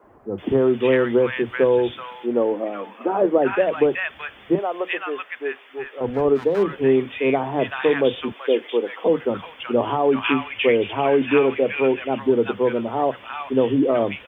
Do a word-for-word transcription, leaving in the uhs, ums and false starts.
you know, Terry Glenn, rest his soul, you know, uh, guys like that. But then I look at this, this, this uh, Notre Dame team, and I have so much respect for the coach on, you know, how he treats players, how he built up that program, not built up the program, how, you know, he um,